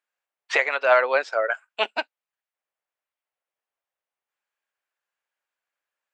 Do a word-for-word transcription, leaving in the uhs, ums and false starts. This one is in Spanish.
Si es que no te da vergüenza, ¿verdad?